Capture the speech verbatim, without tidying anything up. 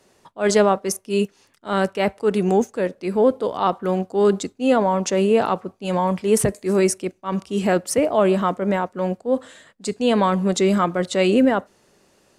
और जब आप इसकी कैप को रिमूव करते हो तो आप लोगों को जितनी अमाउंट चाहिए आप उतनी अमाउंट ले सकते हो इसके पंप की हेल्प से। और यहाँ पर मैं आप लोगों को जितनी अमाउंट मुझे यहाँ पर चाहिए मैं आप